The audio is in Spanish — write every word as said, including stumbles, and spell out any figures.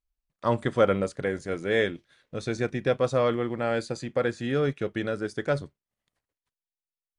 aunque fueran las creencias de él. No sé si a ti te ha pasado algo alguna vez así parecido y qué opinas de este caso.